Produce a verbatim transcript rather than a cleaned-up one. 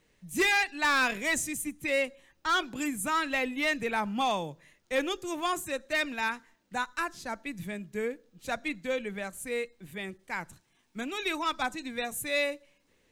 Dieu l'a ressuscité en brisant les liens de la mort. Et nous trouvons ce thème-là dans Actes chapitre vingt-deux, chapitre deux, le verset vingt-quatre. Mais nous lirons à partir du verset